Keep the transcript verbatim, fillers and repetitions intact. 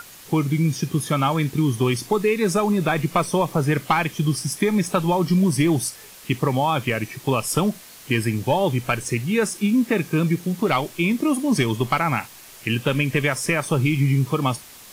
Por via institucional entre os dois poderes, a unidade passou a fazer parte do Sistema Estadual de Museus, que promove a articulação, desenvolve parcerias e intercâmbio cultural entre os museus do Paraná. Ele também teve acesso à rede de informações